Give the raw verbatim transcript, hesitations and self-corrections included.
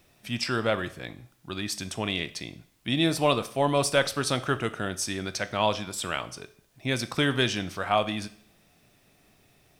Future of Everything, released in twenty eighteen. Vina is one of the foremost experts on cryptocurrency and the technology that surrounds it. He has a clear vision for how these